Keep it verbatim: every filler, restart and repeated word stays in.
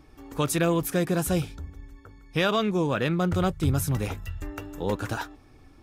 こちらをお使いください。部屋番号は連番となっていますので、大方